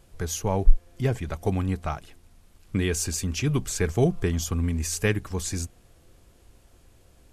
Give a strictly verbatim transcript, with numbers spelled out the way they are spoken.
pessoal e a vida comunitária. Nesse sentido, observou, penso no ministério que vocês